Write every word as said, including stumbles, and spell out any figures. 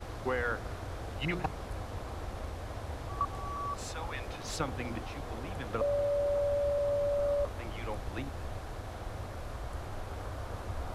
where you have so into something that you believe in, but something you don't believe in.